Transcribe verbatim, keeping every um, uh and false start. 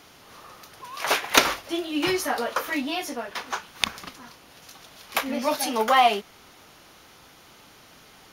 Didn't you use that like three years ago? It's been rotting away.